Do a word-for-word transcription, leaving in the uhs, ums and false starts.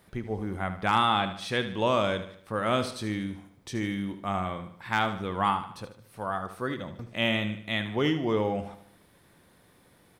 people who have died, shed blood for us to to uh, have the right to, for our freedom. And and we will